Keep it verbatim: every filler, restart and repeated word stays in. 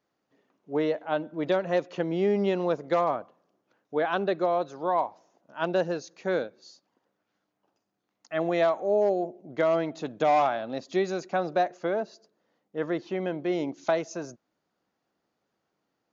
We, are, we don't have communion with God. We're under God's wrath, under His curse. And we are all going to die. Unless Jesus comes back first, every human being faces death.